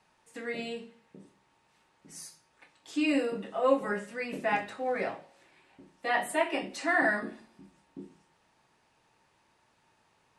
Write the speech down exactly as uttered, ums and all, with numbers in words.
three cubed over three factorial. That second term